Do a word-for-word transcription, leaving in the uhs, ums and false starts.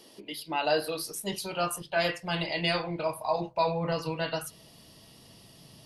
nicht mal. Also es ist nicht so, dass ich da jetzt meine Ernährung drauf aufbaue oder so, oder dass